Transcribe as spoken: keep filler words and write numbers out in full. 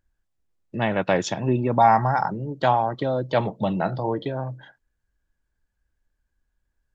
Này là tài sản riêng do ba má ảnh cho chứ cho một mình ảnh thôi chứ.